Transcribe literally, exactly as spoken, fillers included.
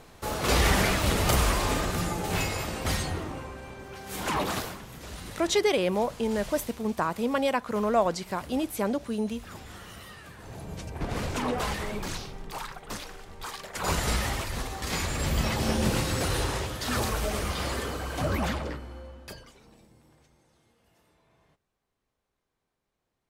Procederemo in queste puntate in maniera cronologica, iniziando quindi